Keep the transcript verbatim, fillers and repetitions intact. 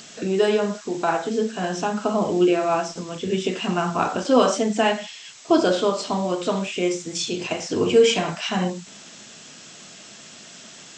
娱乐用途吧，就是可能上课很无聊啊什么，就会去看漫画。可是我现在，或者说从我中学时期开始，我就想看